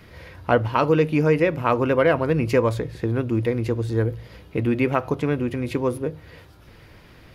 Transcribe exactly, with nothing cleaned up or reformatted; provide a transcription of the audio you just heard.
আর ভাগ হলে কি হয়ে যায়, ভাগ হলে পরে আমাদের নিচে বসে, সেজন্য দুইটাই নিচে বসে যাবে। এই দুই দিয়ে ভাগ করছি মানে দুইটা নিচে বসবে।